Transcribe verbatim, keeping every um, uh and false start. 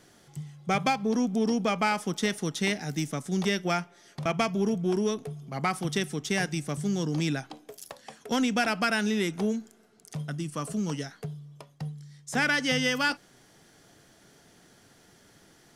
Baba buru-buru, baba foche-foche, adifafun yegua. Baba buru-buru, baba foche-foche, adifafun orumila. Oni bara-bara nilegum, adifafun oya. Sara yeyeva.